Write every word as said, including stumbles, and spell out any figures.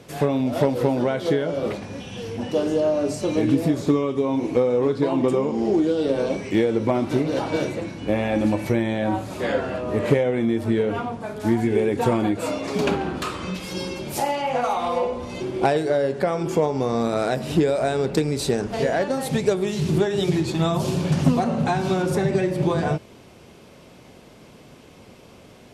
From, from, from Russia. This is Claude um, uh, Roger Ambalo. Yeah, yeah. Yeah, the Bantu. And my friend, Karen is here with the electronics. I, I come from uh, here. I'm a technician. Yeah, I don't speak a very, very English, you know, but I'm a Senegalese boy. I'm